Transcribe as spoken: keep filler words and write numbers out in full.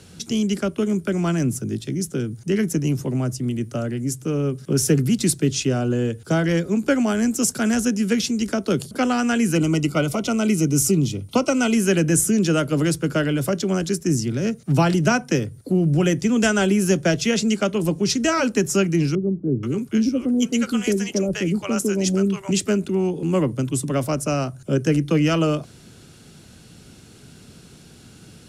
niște indicatori în permanență. Deci există direcție de informații militare, există servicii speciale care în permanență scanează diversi indicatori. Ca la analizele medicale, face analize de sânge. Toate analizele de sânge, dacă vreți, pe care le facem în aceste zile, validate cu buletinul de analize pe aceiași indicatori făcut și de alte țări din jur împrejur, indică că nu este niciun pericol astăzi nici pentru, nici pentru, mă rog, pentru suprafața teritorială